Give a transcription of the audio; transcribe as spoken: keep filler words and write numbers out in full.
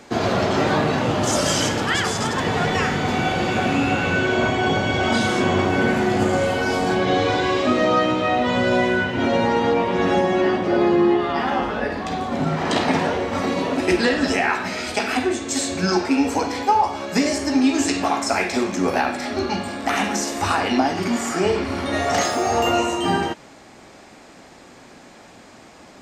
Hello there. Yeah, I was just looking for... Oh, there's the music box I told you about. I must find my little friend.